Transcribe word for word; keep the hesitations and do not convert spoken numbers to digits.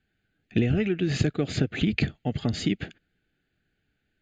Les règles de désaccord s'appliquent, en principe,